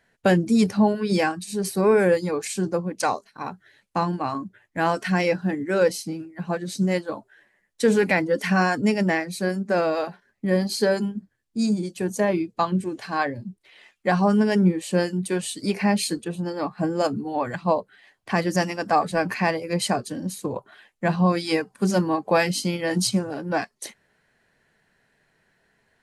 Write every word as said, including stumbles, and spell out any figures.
本地通一样，就是所有人有事都会找他帮忙，然后他也很热心，然后就是那种，就是感觉他那个男生的人生意义就在于帮助他人，然后那个女生就是一开始就是那种很冷漠，然后他就在那个岛上开了一个小诊所，然后也不怎么关心人情冷暖。